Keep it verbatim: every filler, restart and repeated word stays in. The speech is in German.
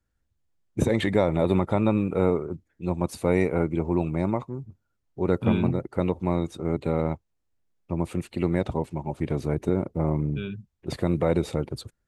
Ist eigentlich egal, ne? Also man kann dann äh, nochmal zwei äh, Wiederholungen mehr machen oder kann man da- Mhm. kann nochmal äh, da nochmal fünf Kilo mehr drauf machen auf jeder Seite. Ähm, Mhm. Das kann beides halt dazu.